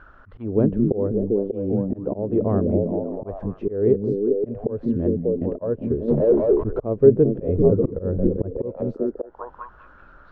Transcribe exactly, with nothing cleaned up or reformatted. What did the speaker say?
He went forth, he and all the army, with chariots, and horsemen, and archers, who covered the face of the earth like locusts.